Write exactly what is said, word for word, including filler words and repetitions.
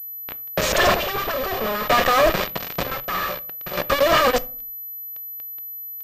Saya sangat mengatakan kenapa? Karena harus